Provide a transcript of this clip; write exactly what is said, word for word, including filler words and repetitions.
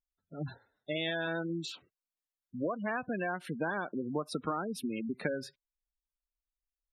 And what happened after that was what surprised me, because